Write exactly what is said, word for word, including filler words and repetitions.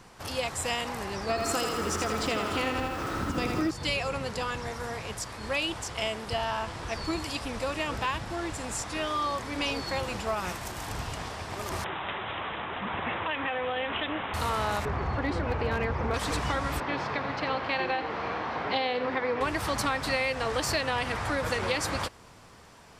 E X N, the website for Discovery Channel Canada. It's my first day out on the Don River. It's great, and uh, I proved that you can go down backwards and still remain fairly dry. I'm Heather Williamson, uh, producer with the On-Air Promotions Department for Discovery Channel Canada, and we're having a wonderful time today, and Alyssa and I have proved that yes, we can.